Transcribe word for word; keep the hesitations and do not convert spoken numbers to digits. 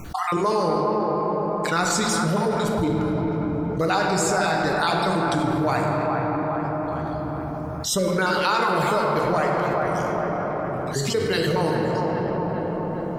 are alone, and I see some homeless people, but I decide that I don't do white. So now I don't help the white people. They keep their homeless.